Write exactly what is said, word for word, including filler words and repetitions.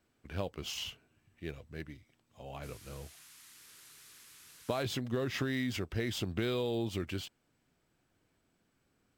would help us, you know, maybe, oh, I don't know, buy some groceries or pay some bills or just